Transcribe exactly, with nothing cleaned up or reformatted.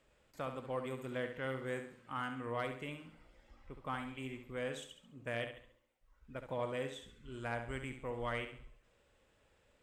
Start the body of the letter with I am writing to kindly request that the college library provide